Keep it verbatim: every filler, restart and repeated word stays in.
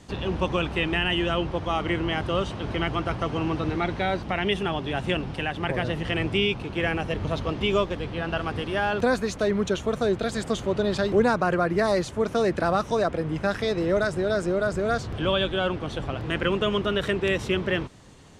Un poco el que me han ayudado un poco a abrirme a todos, el que me ha contactado con un montón de marcas. Para mí es una motivación, que las marcas Joder. se fijen en ti, que quieran hacer cosas contigo, que te quieran dar material. Detrás de esto hay mucho esfuerzo, detrás de estos fotones hay una barbaridad de esfuerzo, de trabajo, de aprendizaje, de horas, de horas, de horas, de horas. Y luego yo quiero dar un consejo. Me pregunta un montón de gente siempre,